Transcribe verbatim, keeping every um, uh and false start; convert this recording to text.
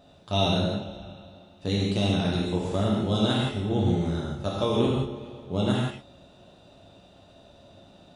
قال فإن كان على الخفان ونحوهما، فقوله ونحو